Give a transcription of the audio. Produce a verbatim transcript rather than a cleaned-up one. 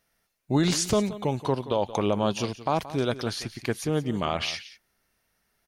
Williston concordò con la maggior parte della classificazione di Marsh.